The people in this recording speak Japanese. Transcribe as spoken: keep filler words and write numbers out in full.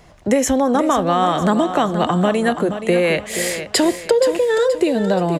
でその生が生感があまりなくって、ちょっとだけなんて言うんだろう